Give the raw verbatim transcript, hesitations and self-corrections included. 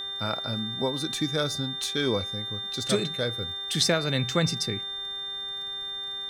Uh, um, what was it, two thousand two, I think, or just after COVID? two thousand twenty-two.